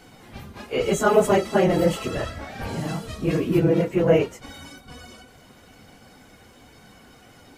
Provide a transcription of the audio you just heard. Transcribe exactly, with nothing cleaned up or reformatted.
It's almost like playing an instrument, you know. You, you manipulate